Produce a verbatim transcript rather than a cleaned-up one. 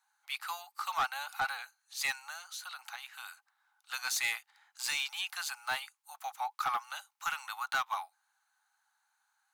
बिखौ खोमानो आरो जेननो सोलोंथाइ हो, लोगोसे जैनि गोजोननाय उपभग खालामनो फोरोंनोबो दाबाव।